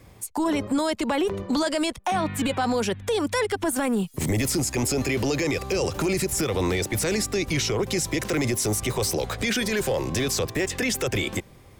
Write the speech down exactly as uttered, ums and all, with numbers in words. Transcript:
Колет, ноет и болит? Благомед-Л тебе поможет. Ты им только позвони. В медицинском центре Благомед-Л квалифицированные специалисты и широкий спектр медицинских услуг. Пиши телефон девятьсот пять триста три.